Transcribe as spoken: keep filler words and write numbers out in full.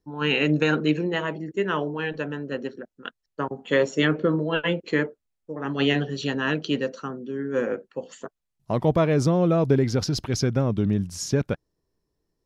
moins, une, des vulnérabilités dans au moins un domaine de développement. Donc, euh, c'est un peu moins que pour la moyenne régionale qui est de trente-deux pour cent. En comparaison, lors de l'exercice précédent en deux mille dix-sept,